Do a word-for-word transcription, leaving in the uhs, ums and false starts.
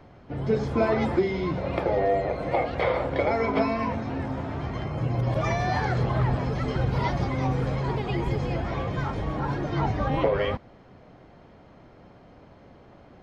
Display the caravan. Sorry.